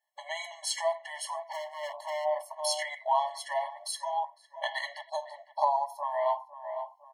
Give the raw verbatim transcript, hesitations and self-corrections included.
The main instructors were Pablo Cara from Streetwise Driving School and Independent Paul Farrell.